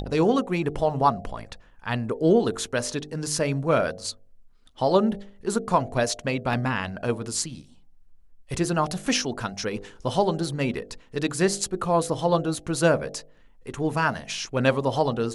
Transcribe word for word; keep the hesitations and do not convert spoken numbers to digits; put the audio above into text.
They all agreed upon one point, and all expressed it in the same words. Holland is a conquest made by man over the sea. It is an artificial country. The Hollanders made it. It exists because the Hollanders preserve it. It will vanish whenever the Hollanders